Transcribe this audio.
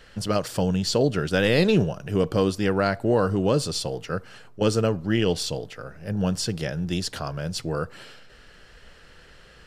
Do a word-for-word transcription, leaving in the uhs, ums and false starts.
It's about phony soldiers, that anyone who opposed the Iraq War who was a soldier wasn't a real soldier. And once again, these comments were